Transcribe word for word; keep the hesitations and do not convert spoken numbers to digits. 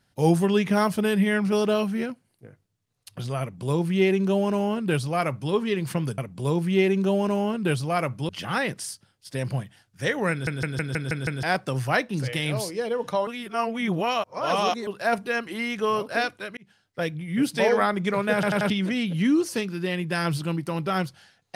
overly confident here in Philadelphia. Yeah. There's a lot of bloviating going on. There's a lot of bloviating from the lot of bloviating going on. There's a lot of blo Giants standpoint. They were in the, in the, in the, in the, in the, at the Vikings Say, games. Oh yeah, they were calling. You know, we what? Uh, F them Eagles. Okay. F them. Like you stay around to get on national T V. You think that Danny Dimes is going to be throwing dimes.